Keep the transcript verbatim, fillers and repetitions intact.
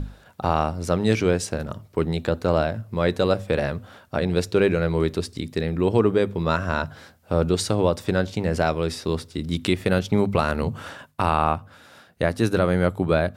a zaměřuje se na podnikatele, majitele firem a investory do nemovitostí, kterým dlouhodobě pomáhá dosahovat finanční nezávislosti díky finančnímu plánu. A já tě zdravím, Jakube,